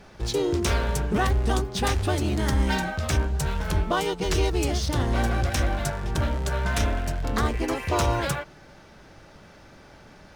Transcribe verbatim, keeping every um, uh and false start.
Right on track twenty-nine. Boy, you can give me a shine. I can afford